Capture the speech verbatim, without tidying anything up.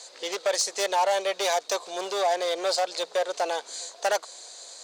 ఇది పరిస్థితి. నారాయణ రెడ్డి హత్యకు ముందు ఆయన ఎన్నోసార్లు చెప్పారు తన తన